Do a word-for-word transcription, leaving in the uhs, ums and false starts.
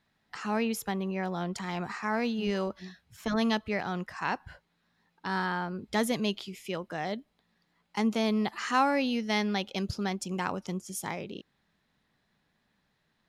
how are you spending your alone time? How are you mm-hmm. filling up your own cup? Um, does it make you feel good? And then how are you then like implementing that within society?